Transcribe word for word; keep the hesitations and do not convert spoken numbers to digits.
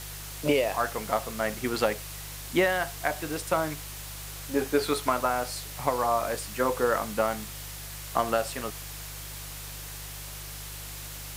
yeah. Arkham Gotham Knight, he was like, yeah, after this time, this, this was my last hurrah as the Joker, I'm done. Unless, you know,